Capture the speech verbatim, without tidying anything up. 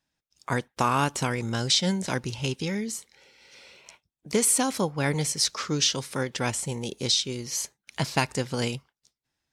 our thoughts, our emotions, our behaviors. This self-awareness is crucial for addressing the issues effectively.